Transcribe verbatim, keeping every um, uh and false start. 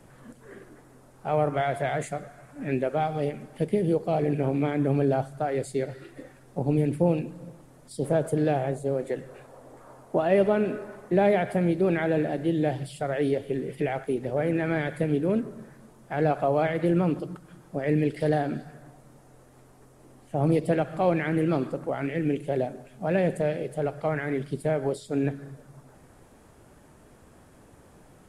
أو أربعة عشر عند بعضهم، فكيف يقال إنهم ما عندهم إلا أخطاء يسيرة وهم ينفون صفات الله عز وجل؟ وأيضا لا يعتمدون على الأدلة الشرعية في العقيدة، وإنما يعتمدون على قواعد المنطق وعلم الكلام، فهم يتلقون عن المنطق وعن علم الكلام ولا يتلقون عن الكتاب والسنة.